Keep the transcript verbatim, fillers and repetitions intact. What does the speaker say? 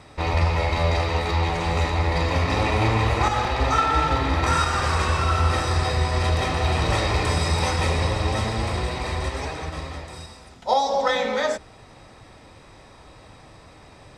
All grain mess.